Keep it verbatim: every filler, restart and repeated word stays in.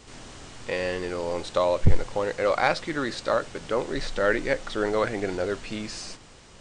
and it'll install up here in the corner. It'll ask you to restart, but don't restart it yet, because we're going to go ahead and get another piece